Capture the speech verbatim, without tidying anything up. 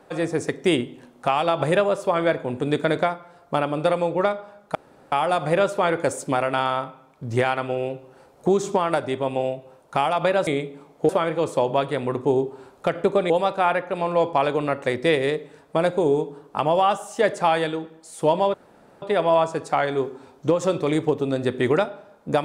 చేసే శక్తి కాళభైరవ స్వామి వారికి ఉంటుంది కనుక మనమందరము కూడా కాళభైరవ స్వామి యొక్క స్మరణ, ధ్యానము, కూష్మాండ దీపము, కాళభైరవ స్వామికి సౌభాగ్య ముడుపు కట్టుకొని హోమ కార్యక్రమంలో పాల్గొన్నట్లయితే మనకు అమావాస్య ఛాయలు, సోమవతి అమావాస్య ఛాయలు దోషం తొలగిపోతుందని చెప్పి కూడా